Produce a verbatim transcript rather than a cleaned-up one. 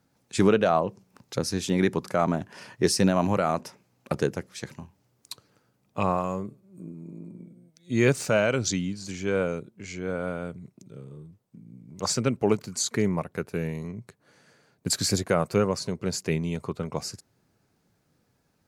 život je dál, třeba se ještě někdy potkáme, jestli nemám ho rád a to je tak všechno. A je fér říct, že, že vlastně ten politický marketing, vždycky se říká, to je vlastně úplně stejný jako ten klasický.